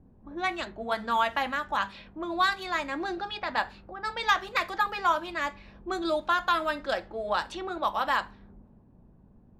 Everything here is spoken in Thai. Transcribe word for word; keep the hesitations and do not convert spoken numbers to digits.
เพื่อนอย่างกูน้อยไปมากกว่ามึงว่างทีไรนะมึงก็มีแต่แบบกูต้องไปรับพี่นัทกูต้องไปรอพี่นัทมึงรู้ป่ะตอนวันเกิดกูอะที่มึงบอกว่าแบบ